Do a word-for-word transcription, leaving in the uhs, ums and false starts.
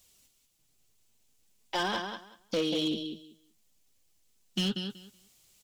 đó thì ừ.